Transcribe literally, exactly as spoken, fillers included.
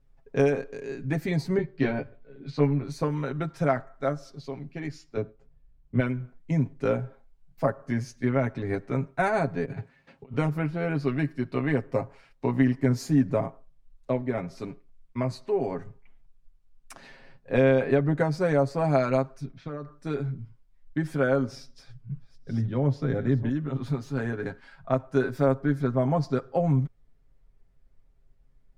Eh, det finns mycket som, som betraktas som kristet men inte faktiskt i verkligheten är det. Och därför är det så viktigt att veta på vilken sida av gränsen man står. Eh, jag brukar säga så här att för att eh, bli frälst, eller jag säger det, i Bibeln som säger det, att eh, för att bli frälst man måste om